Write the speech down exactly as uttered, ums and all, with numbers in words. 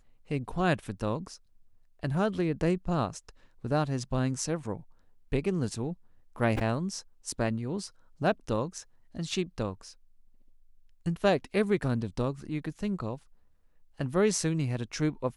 He inquired for dogs, and hardly a day passed without his buying several, big and little, greyhounds, spaniels, lapdogs, and sheepdogs. In fact, every kind of dog that you could think of, and very soon he had a troop of